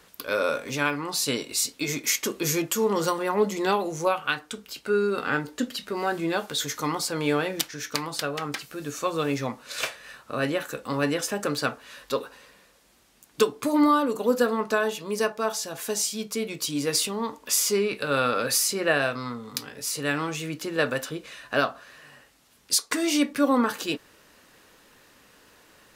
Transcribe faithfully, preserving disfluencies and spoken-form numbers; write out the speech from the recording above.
Euh, généralement, c'est, je, je, je tourne aux environs d'une heure ou voire un tout petit peu, un tout petit peu moins d'une heure parce que je commence à améliorer vu que je commence à avoir un petit peu de force dans les jambes. On va dire que, on va dire ça comme ça. Donc, donc pour moi, le gros avantage, mis à part sa facilité d'utilisation, c'est euh, c'est la, c'est la longévité de la batterie. Alors, ce que j'ai pu remarquer.